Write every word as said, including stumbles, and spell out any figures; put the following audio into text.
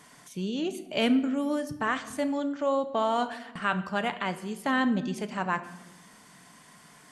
عزیز، امروز بحثمون رو با همکار عزیزم مدیس توکلی